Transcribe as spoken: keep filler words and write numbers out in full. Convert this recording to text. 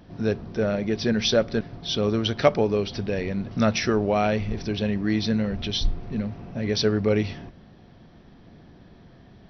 that uh, gets intercepted. So there was a couple of those today, and I'm not sure why, if there's any reason, or just, you know, I guess everybody